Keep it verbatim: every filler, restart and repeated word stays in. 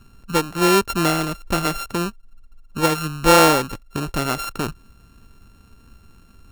the great man of Tehesco, was buried in Tehesco.